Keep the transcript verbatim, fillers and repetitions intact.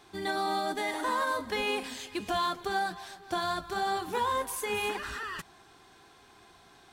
Know that I'll be your papa, paparazzi.